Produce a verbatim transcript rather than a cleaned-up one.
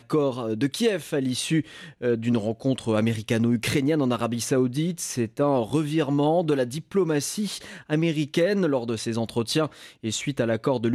corps de Kiev à l'issue d'une rencontre américano-ukrainienne en Arabie Saoudite. C'est un revirement de la diplomatie américaine lors de ces entretiens et suite à l'accord de